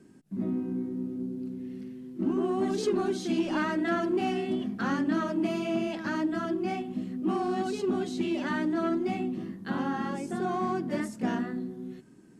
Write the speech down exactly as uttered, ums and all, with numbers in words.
무시무시 안 오네 안 오네 안 오네 무시무시 안 오네 아이소 데스까